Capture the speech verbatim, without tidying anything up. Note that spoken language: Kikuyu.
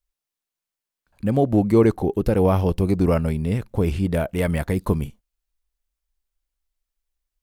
Nĩ mũmbunge ũrĩkũ ũtarĩ wahotwo gĩthurano-inĩ kwa ihinda rĩa mĩaka ikũmi?